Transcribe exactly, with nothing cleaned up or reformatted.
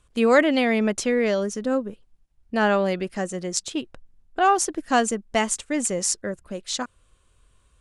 The ordinary material is adobe, not only because it is cheap, but also because it best resists earthquake shock.